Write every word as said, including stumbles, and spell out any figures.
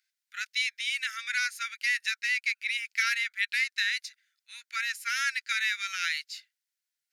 प्रतिदिन हमरा सबके जतेक गृह कार्य भेटैत अछि ओ परेशान करय वाला अछि।